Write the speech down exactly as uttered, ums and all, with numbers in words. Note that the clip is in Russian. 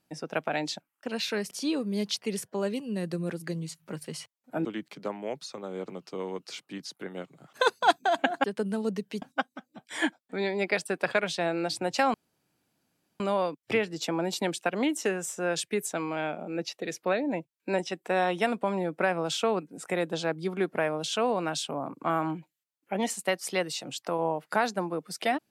с утра пораньше. Хорошо, Сти, у меня четыре с половиной, но я думаю, разгонюсь в процессе. Улитки до мопса, наверное, то вот шпиц примерно. От одного до пяти. Мне кажется, это хорошее наше начало. Но прежде чем мы начнем штормить с шпицем на четыре с половиной, значит, я напомню правила шоу, скорее даже объявлю правила шоу нашего. Они состоят в следующем, что в каждом выпуске